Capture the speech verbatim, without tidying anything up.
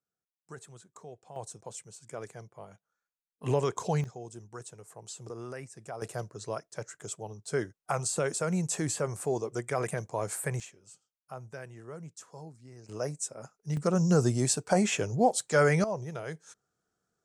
Britain was a core part of the posthumous Gallic Empire. A lot of the coin hoards in Britain are from some of the later Gallic emperors like Tetricus one and two. And so it's only in two seventy-four that the Gallic Empire finishes. And then you're only twelve years later and you've got another usurpation. What's going on, you know?